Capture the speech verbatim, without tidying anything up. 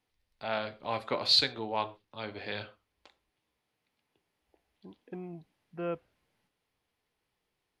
Uh, I've got a single one over here. In the